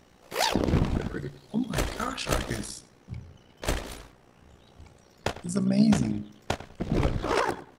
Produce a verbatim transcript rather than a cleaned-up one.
Oh my gosh, Arcus. He's amazing.